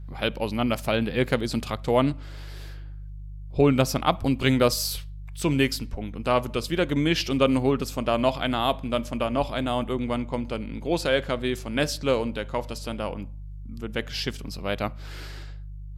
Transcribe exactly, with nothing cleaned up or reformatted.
halb auseinanderfallende L K Ws und Traktoren, holen das dann ab und bringen das zum nächsten Punkt. Und da wird das wieder gemischt und dann holt es von da noch einer ab und dann von da noch einer und irgendwann kommt dann ein großer L K W von Nestle und der kauft das dann da und wird weggeschifft und so weiter.